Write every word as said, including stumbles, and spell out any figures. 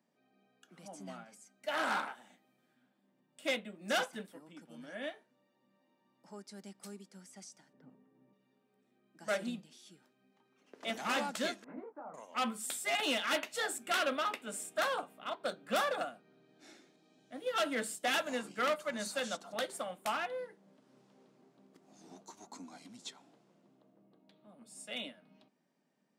別なんです。Oh my God! Can't do nothing for people, man. 包丁で恋人を刺した後、ガソリンで火を。If I just, I'm saying, I just got him out the stuff, out the gutter. And he out here stabbing his girlfriend and setting the place on fire? I'm saying.